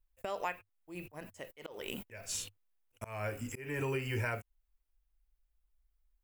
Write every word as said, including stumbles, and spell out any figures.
felt like we went to Italy. Yes. Uh, in Italy, you have